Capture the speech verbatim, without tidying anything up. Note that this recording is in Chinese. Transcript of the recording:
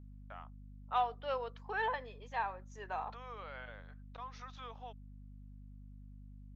哦，对，我推了你一下，我记得。对，当时最后。